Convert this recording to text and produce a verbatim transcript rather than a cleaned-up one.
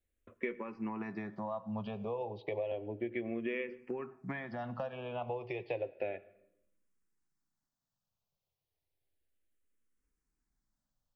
आपके पास नॉलेज है तो आप मुझे दो उसके बारे में, क्योंकि मुझे स्पोर्ट में जानकारी लेना बहुत ही अच्छा लगता है।